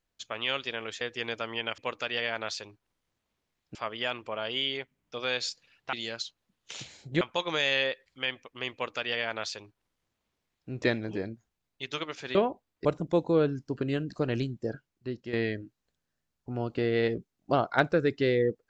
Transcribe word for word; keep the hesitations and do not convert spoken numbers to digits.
español, tiene Luisé, tiene también, aportaría que ganasen. Fabián por ahí, entonces, dirías. Yo... Tampoco me, me, me importaría que ganasen. Entiendo, entiendo. ¿Y tú qué preferís? Yo comparto un poco el- tu opinión con el Inter, de que como que, bueno, antes de que